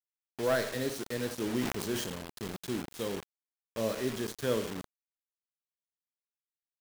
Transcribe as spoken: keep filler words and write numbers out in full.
Right, and it's and it's a weak position on the team too. So uh, it just tells you